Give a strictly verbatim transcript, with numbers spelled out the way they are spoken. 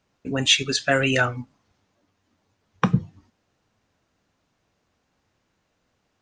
when she was very young.